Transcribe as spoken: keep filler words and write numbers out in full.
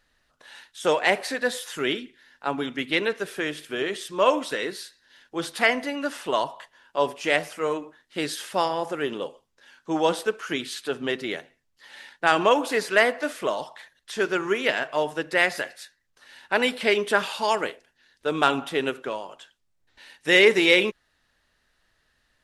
So Exodus three, and we'll begin at the first verse. Moses was tending the flock of Jethro, his father-in-law, who was the priest of Midian. Now Moses led the flock to the rear of the desert, and he came to Horeb, the mountain of God. There the angel